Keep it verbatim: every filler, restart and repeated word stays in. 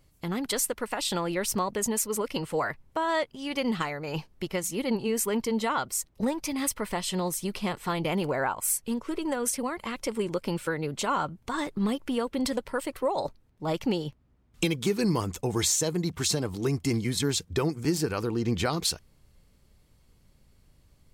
And I'm just the professional your small business was looking for. But you didn't hire me because you didn't use LinkedIn Jobs. LinkedIn has professionals you can't find anywhere else, including those who aren't actively looking for a new job, but might be open to the perfect role, like me. In a given month, over seventy percent of LinkedIn users don't visit other leading job sites.